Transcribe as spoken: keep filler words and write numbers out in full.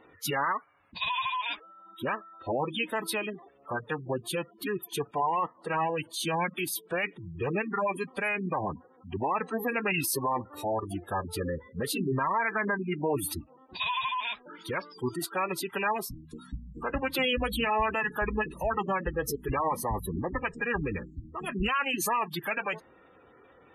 क्या क्या फौरगी कर चले कट बचत चपात त्राव चाटिस पेट डलन रोज ट्रेन दौन दोबार पे मैं ये सवाल फौरगी कर चले मैं मीनार गंडन की बोझ थी क्या पुतिस काल से क्लास कट बच्चे ये मची ऑर्डर कट बच ऑर्डर गंड के क्लास आसुन मतलब तेरे मिले मगर न्यानी साहब जी कट बच